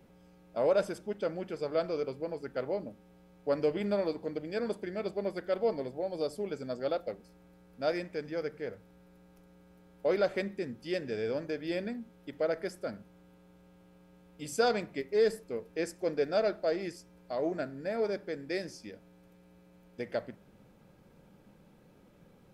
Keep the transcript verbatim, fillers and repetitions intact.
Ahora se escucha a muchos hablando de los bonos de carbono. Cuando, vino, cuando vinieron los primeros bonos de carbono, los bonos azules en las Galápagos, nadie entendió de qué era. Hoy la gente entiende de dónde vienen y para qué están. Y saben que esto es condenar al país a una neodependencia de capital